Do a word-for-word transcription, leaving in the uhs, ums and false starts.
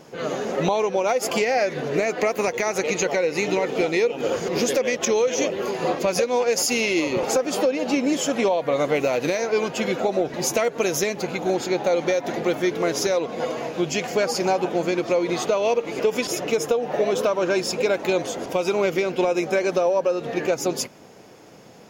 Mauro Moraes, que é, né, prata da casa aqui de Jacarezinho, do Norte Pioneiro, justamente hoje fazendo esse, essa vistoria de início de obra, na verdade, né? Eu não tive como estar presente aqui com o secretário Beto e com o prefeito Marcelo no dia que foi assinado o convênio para o início da obra, então eu fiz questão, como eu estava já em Siqueira Campos, fazendo um evento lá da entrega da obra, da duplicação de